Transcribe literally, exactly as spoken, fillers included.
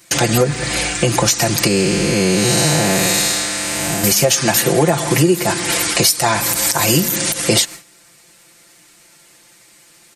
español en constante. La Iglesia es una figura jurídica que está ahí. Es